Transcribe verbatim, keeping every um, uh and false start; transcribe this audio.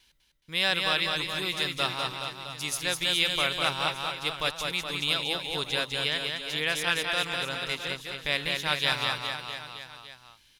मैं हर बारी दुखी हो जाता हाँ जिसलै भी ये पढ़ता हाँ जे पश्चिमी दुनिया वो खोजा दी है जेड़ा साढ़े धर्म ग्रंथ च पहले छा गया हा।